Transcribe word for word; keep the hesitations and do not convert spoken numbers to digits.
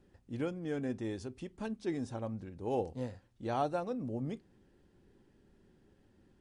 이런 면에 대해서 비판적인 사람들도 예. 야당은 못 믿